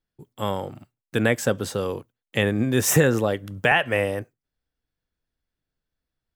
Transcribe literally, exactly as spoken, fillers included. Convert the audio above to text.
um the next episode, and it says like Batman.